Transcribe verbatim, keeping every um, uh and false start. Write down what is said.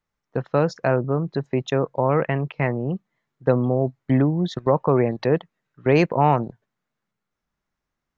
The first album to feature Orr and Kenny, the more blues rock-oriented Rave On!